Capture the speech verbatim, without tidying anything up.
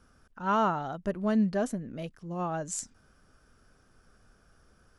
Ah, but one doesn't make laws.